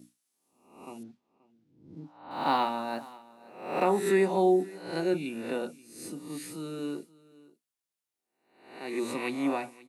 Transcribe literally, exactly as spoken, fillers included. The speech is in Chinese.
啊，到最后那个女的是不是啊有什么意外？